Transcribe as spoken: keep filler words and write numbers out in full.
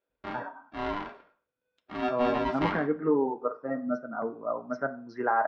آه، أنا ممكن أجيب له برفان مثلًا أو أو مثلًا مزيل عرق.